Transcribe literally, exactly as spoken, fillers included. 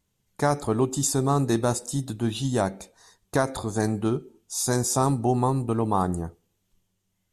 quatre lotissement des Bastides de Gillac, quatre, vingt-deux, cinq cents, Beaumont-de-Lomagne